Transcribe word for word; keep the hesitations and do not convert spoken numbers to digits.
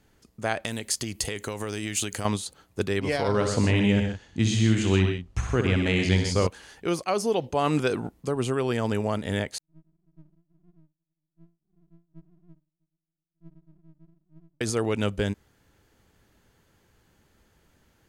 that N X T takeover that usually comes the day before yeah, WrestleMania is usually pretty amazing. So it was. I was a little bummed that there was really only one N X T. There wouldn't have been.